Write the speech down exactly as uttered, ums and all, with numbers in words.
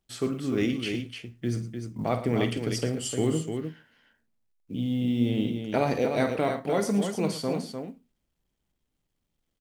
soro do leite. Eles, eles batem o leite até sair um soro. E ela é, é para após a musculação.